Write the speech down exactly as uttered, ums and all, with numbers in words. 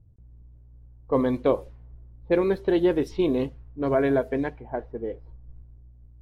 Comentó: "Ser una estrella de cine no vale la pena quejarse de eso.